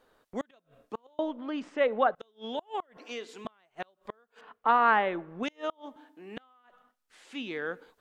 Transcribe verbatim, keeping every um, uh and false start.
We're to boldly say what? The Lord is my helper. I will not fear.